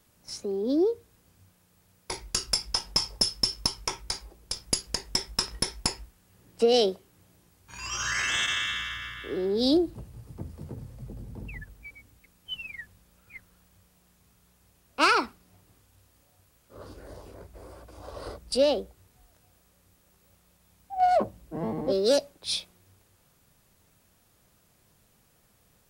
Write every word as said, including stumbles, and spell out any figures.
See? D. E. F. G. H.